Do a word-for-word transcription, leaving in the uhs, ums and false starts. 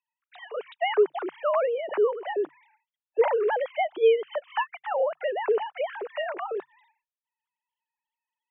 Ljuset sakta återlämnas till hans ögon.